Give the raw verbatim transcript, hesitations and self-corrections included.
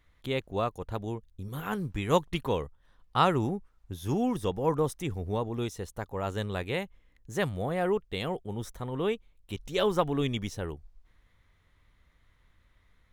মালিকে কোৱা কথাবোৰ ইমান বিৰক্তিকৰ আৰু জোৰ-জবৰদস্তি হহুৱাবলৈ চেষ্টা কৰা যেন লাগে যে মই আৰু তেওঁৰ অনুষ্ঠানলৈ কেতিয়াও যাবলৈ নিবিচাৰোঁ।